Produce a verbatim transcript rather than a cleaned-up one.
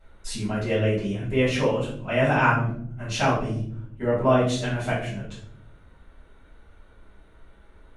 To you, my dear lady, and be assured I ever am, and shall be, your obliged and affectionate